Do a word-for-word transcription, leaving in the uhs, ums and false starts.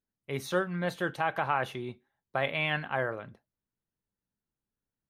A Certain Mister Takahashi by Anne Ireland.